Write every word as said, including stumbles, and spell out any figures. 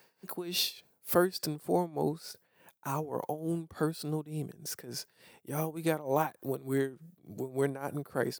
vanquish, first and foremost, our own personal demons, because y'all, we got a lot when we're when we're not in Christ.